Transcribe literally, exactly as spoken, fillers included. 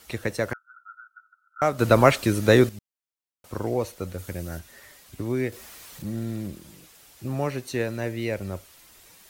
хотя, правда, домашки задают просто до хрена. Вы м, можете, наверное,